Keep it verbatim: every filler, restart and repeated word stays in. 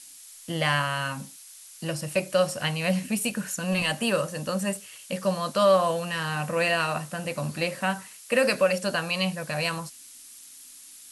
la, los efectos a nivel físico son negativos. Entonces es como todo una rueda bastante compleja. Creo que por esto también es lo que habíamos